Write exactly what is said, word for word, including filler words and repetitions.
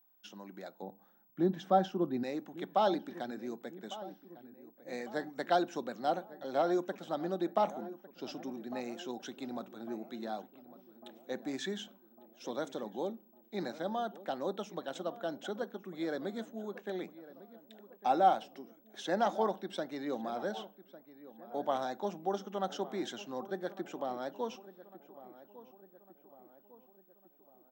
στον Ολυμπιακό. Πλην της φάσης του Ροντινέη που και πάλι υπήρχαν δύο παίκτες. Ε, δεν δε κάλυψε ο Μπερνάρ, αλλά δύο παίκτες να μείνονται υπάρχουν στο σου του Ροντινέη στο ξεκίνημα του παιχνιδιού που πήγε out. Επίσης, στο δεύτερο γκολ είναι θέμα ικανότητας του Μπακασέτα που κάνει τσέντα και του Γερεμέγεφ που εκτελεί. Αλλά στο, σε ένα χώρο χτύπησαν και οι δύο ομάδες. Ο Παναθηναϊκός μπορούσε και τον αξιοποίησε. Στον Ορτέγκα χτύπησε ο Παναθηναϊκός.